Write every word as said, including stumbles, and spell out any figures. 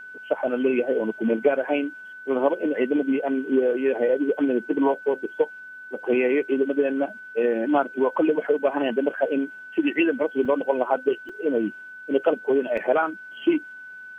saxana leeyahay oona kumeel gaar ahayn la rabo in ciidamadii iyo hay-adihii amniga dib loo soo dhiso la tayeeyo ciidamadeena maaragtay waa kolley waxay u baahanayaan de marka in sidii ciidan rasmi loo noqon lahaa de inay inay qalabkoodina ay helaan si